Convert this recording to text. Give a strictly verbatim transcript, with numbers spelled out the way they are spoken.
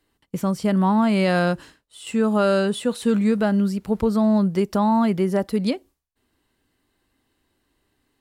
essentiellement. Et euh, sur, euh, sur ce lieu, ben, nous y proposons des temps et des ateliers.